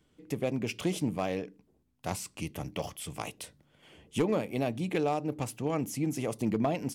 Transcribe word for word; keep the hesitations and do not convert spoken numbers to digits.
Die werden gestrichen, weil das geht dann doch zu weit. Junge, energiegeladene Pastoren ziehen sich aus den Gemeinden